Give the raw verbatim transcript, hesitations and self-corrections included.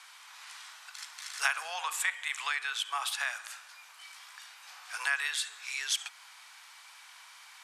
that all effective leaders must have, and that is, he is